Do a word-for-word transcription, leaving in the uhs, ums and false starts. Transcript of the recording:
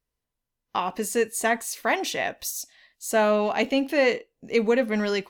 opposite sex friendships. So I think that it would have been really